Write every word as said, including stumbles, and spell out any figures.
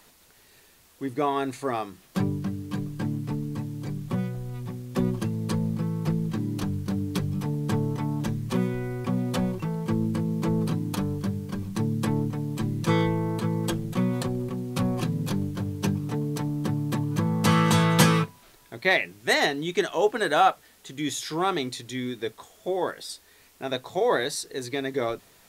We've gone from okay, then you can open it up to do strumming to do the chorus. Now the chorus is going to go